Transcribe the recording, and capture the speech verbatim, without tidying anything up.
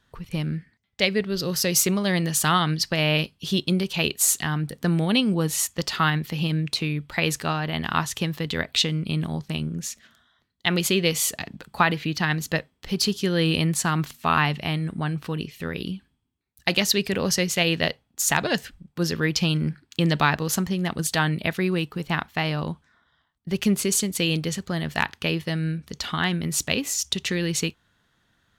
with him. David was also similar in the Psalms, where he indicates um, that the morning was the time for him to praise God and ask him for direction in all things. And we see this quite a few times, but particularly in Psalm five and one forty-three. I guess we could also say that Sabbath was a routine in the Bible, something that was done every week without fail. The consistency and discipline of that gave them the time and space to truly seek.